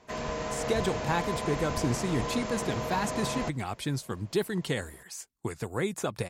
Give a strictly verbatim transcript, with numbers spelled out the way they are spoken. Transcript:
Schedule package pickups and see your cheapest and fastest shipping options from different carriers with the rates up to